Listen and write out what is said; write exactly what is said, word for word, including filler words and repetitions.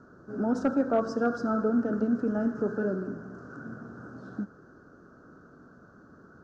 Most of your cough syrups now don't contain phenyl propylamine.